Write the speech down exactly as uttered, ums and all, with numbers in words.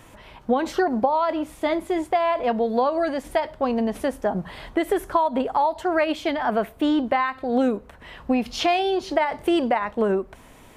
Once your body senses that, it will lower the set point in the system. This is called the alteration of a feedback loop. We've changed that feedback loop.